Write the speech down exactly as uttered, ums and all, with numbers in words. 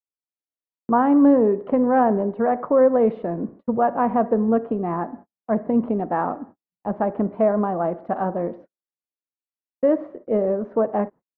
My mood can run in direct correlation to what I have been looking at or thinking about as I compare my life to others. This is what